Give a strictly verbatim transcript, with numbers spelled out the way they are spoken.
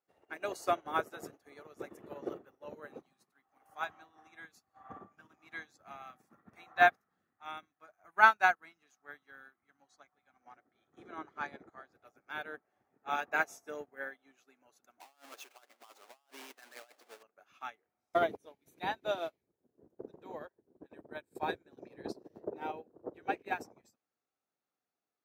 I know some Mazdas and Toyotas like to go a little bit lower and use three point five milliliters, millimeters of paint depth, um, but around that range is where you're you're most likely going to want to be. Even on high-end cars, it doesn't matter. Uh, that's still where usually most of them are, unless you're talking Maserati, then they like to go a little bit higher. All right, so we scanned the, the door, and it read five millimeters. Now, you might be asking yourself,